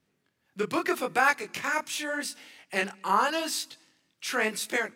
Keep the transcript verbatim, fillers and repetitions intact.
The book of Habakkuk captures an honest, transparent,